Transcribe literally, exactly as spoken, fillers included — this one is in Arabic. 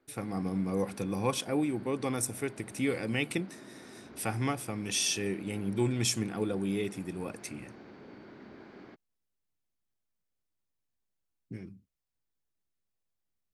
فما ما ما رحت لهاش قوي، وبرضه انا سافرت كتير اماكن، فاهمة؟ فمش يعني دول مش من اولوياتي دلوقتي يعني. مم.